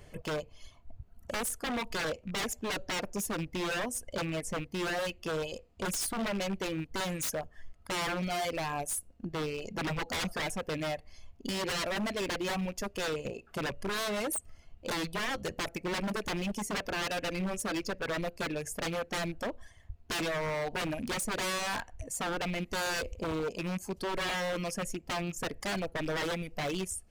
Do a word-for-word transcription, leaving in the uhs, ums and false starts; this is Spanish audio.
porque es como que va a explotar tus sentidos en el sentido de que es sumamente intenso cada una de las de, de los bocados que vas a tener, y de verdad me alegraría mucho que, que lo pruebes. Eh, yo de, particularmente también quisiera probar ahora mismo un ceviche peruano que lo extraño tanto, pero bueno, ya será seguramente eh, en un futuro, no sé si tan cercano, cuando vaya a mi país